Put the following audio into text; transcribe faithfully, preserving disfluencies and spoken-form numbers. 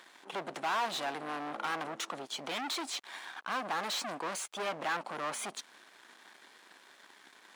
Klub dva želi nam Ana Vučković-Denčić, a današnji gost je Branko Rosić.